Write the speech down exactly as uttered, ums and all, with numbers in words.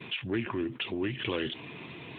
regrouped a week later.